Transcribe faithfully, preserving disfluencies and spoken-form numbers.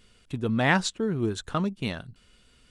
to the Master who has come again